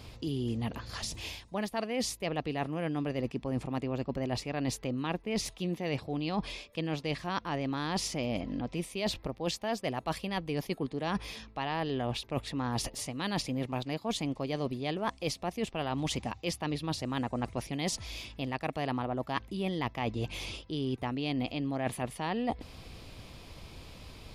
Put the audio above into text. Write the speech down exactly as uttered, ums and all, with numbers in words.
y naranjas. Buenas tardes, te habla Pilar Nuero en nombre del equipo de informativos de COPE de la Sierra en este martes quince de junio, que nos deja además eh, noticias, propuestas de la página de Ocio y Cultura para las próximas semanas. Sin ir más lejos, en Collado Villalba, espacios para la música esta misma semana con actuaciones en la Carpa de la Malvaloca y en la calle. Y también en Morarzarzal,